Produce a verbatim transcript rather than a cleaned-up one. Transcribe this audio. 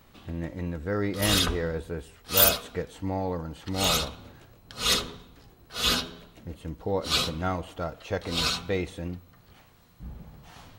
In the, in the very end here, as the rats get smaller and smaller, it's important to now start checking the spacing